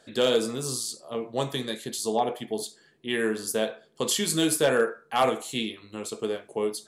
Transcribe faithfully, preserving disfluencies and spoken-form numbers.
he does, and this is uh, one thing that catches a lot of people's ears, is that he'll choose notes that are out of key. Notice I put that in quotes.